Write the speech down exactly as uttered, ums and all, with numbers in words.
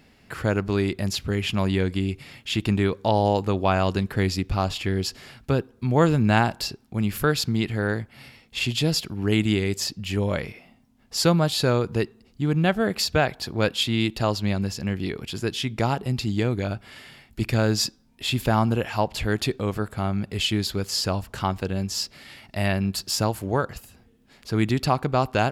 incredibly inspirational yogi. She can do all the wild and crazy postures. But more than that, when you first meet her, she just radiates joy. So much so that you would never expect what she tells me on this interview, which is that she got into yoga because she found that it helped her to overcome issues with self-confidence and self-worth. So we do talk about that.